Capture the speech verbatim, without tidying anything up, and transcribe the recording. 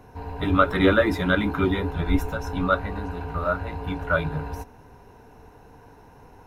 El material adicional incluye entrevistas, imágenes del rodaje y tráilers.